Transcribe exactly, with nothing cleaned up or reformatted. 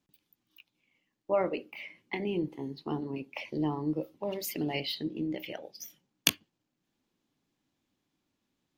Warwick, an intense one-week-long war simulation in the field.